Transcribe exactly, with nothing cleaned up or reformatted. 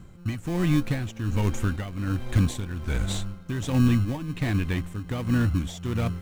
Before you cast your vote for governor, consider this. There's only one candidate for governor who stood up